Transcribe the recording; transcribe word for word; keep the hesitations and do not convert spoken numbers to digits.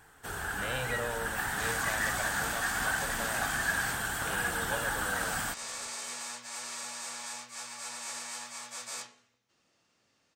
negro, esa decoración una, una forma eh, bueno, como